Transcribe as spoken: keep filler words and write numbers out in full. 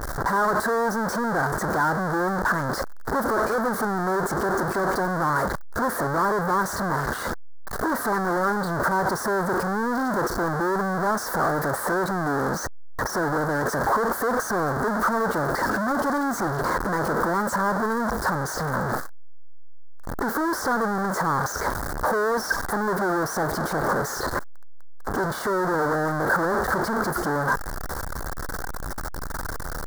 power tools and timber to garden, gear and paint. We've got everything you need to get the job done right, with the right advice to match. We're family-owned and proud to serve the community that's been building with us for over thirty years. So whether it's a quick fix or a big project, make it easy. Make it Grants Hardware, Thomastown. Before starting any task, pause and review your safety checklist. Ensure you're wearing the correct protective gear.